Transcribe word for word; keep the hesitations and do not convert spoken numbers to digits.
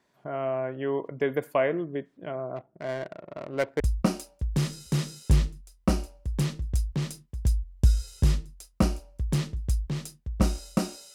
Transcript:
uh, you there's a file which uh, uh, let's say